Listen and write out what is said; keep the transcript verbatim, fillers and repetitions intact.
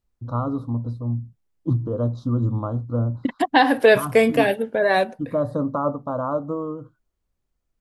em casa, eu sou uma pessoa imperativa demais para Pra ficar em casa parado. ficar sentado, parado.